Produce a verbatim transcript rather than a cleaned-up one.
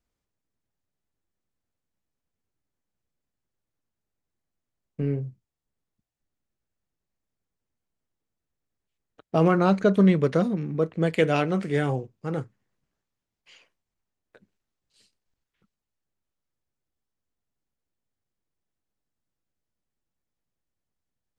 हम्म। अमरनाथ का तो नहीं पता, बट मैं केदारनाथ गया हूँ, है ना।